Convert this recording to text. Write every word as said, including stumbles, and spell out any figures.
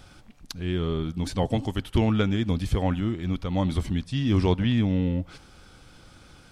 Et euh, donc c'est une rencontre qu'on fait tout au long de l'année dans différents lieux, et notamment à Maison Fumetti. Et aujourd'hui, on,